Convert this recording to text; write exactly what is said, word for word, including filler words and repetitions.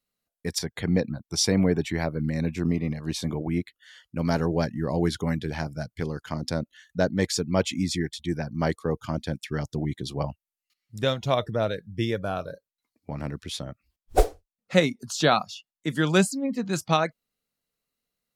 it's a commitment. The same way that you have a manager meeting every single week, no matter what, you're always going to have that pillar content. That makes it much easier to do that micro content throughout the week as well. Don't talk about it, be about it. one hundred percent. Hey, it's Josh. If you're listening to this podcast,